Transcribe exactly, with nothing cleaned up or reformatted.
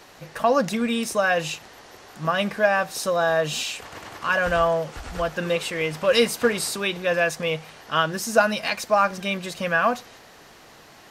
Call of Duty slash Minecraft slash I don't know what the mixture is, but it's pretty sweet if you guys ask me. Um, this is on the Xbox. Game just came out.